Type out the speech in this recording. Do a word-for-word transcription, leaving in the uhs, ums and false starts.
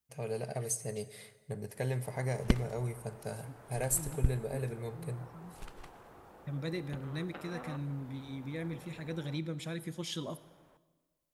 ولا لا، بس يعني احنا بنتكلم في حاجة قديمة قوي، فانت هرست كل المقالب الممكنة. كان بادئ ببرنامج كده، كان بي بيعمل فيه حاجات غريبة، مش عارف يخش القفص